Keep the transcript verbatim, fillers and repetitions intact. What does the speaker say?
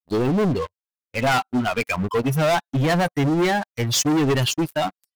todo el mundo. Era una beca muy cotizada y Ada tenía el sueño de ir a Suiza